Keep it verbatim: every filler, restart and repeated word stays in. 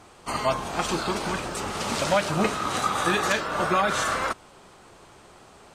Warte, hast du es durchgemacht? Dann mach ich den Hut. Obliged.